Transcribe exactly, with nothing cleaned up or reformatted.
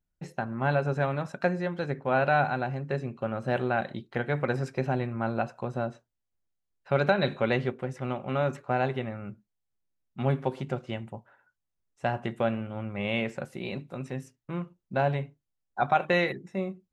están malas, o sea, uno casi siempre se cuadra a la gente sin conocerla y creo que por eso es que salen mal las cosas. Sobre todo en el colegio, pues uno, uno se cuadra a alguien en muy poquito tiempo, o sea, tipo en un mes, así, entonces, mm, dale. Aparte, sí.